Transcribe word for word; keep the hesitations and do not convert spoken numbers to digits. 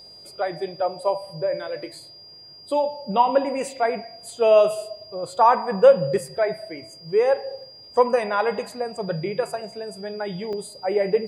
strides in terms of the analytics. So normally we stride, uh, start with the describe phase, where from the analytics lens or the data science lens, when I use, I identify